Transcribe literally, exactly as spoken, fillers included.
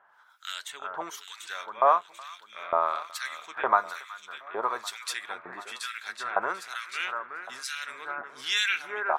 어, 최고 통수권자가 어, 자기 코드에 맞는 여러 가지 정책이랑 비전을 가지지 않은 사람을 인사하는 건 이해를 합니다.